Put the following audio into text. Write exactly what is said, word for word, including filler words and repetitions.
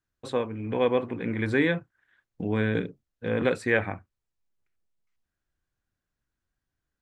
خاصة باللغة برضو الإنجليزية، و آه، لا سياحة.